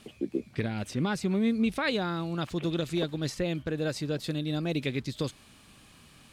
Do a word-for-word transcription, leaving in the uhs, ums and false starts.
Grazie. Massimo, mi, mi fai una fotografia come sempre della situazione lì in America che ti sto